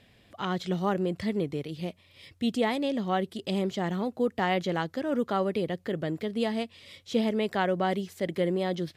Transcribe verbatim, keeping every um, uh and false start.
आज लाहौर में धरने दे रही है। पीटीआई ने लाहौर की अहम शाहराहों को टायर जलाकर और रुकावटें रखकर बंद कर दिया है। शहर में कारोबारी सरगर्मियां जो